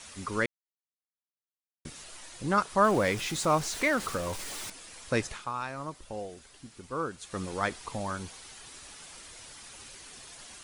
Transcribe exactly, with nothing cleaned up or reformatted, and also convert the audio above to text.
great. And not far away, she saw a scarecrow placed high on a pole to keep the birds from the ripe corn.